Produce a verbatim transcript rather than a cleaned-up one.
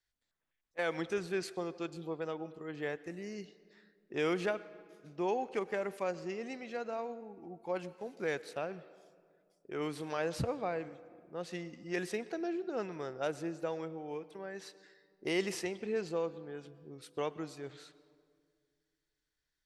É, muitas vezes quando eu estou desenvolvendo algum projeto, ele eu já dou o que eu quero fazer, ele me já dá o, o código completo, sabe? Eu uso mais essa vibe. Nossa, e, e ele sempre tá me ajudando, mano. Às vezes dá um erro ou outro, mas ele sempre resolve mesmo os próprios erros.